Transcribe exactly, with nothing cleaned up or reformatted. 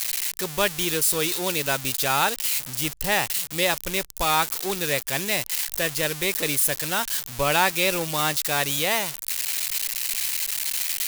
इक बड्डी रसोई होने दा बिचार, जित्थै में अपने पाक हुनरै कन्नै तजरबे करी सकनां, बड़ा गै रोमांचकारी ऐ।